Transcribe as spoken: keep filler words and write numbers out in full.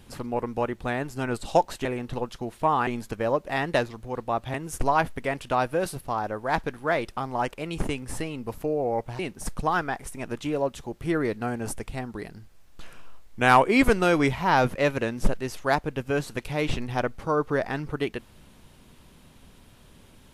for modern body plans, known as Hox-paleontological finds, developed, and, as reported by Pens, life began to diversify at a rapid rate unlike anything seen before or since, climaxing at the geological period known as the Cambrian. Now, even though we have evidence that this rapid diversification had appropriate and predicted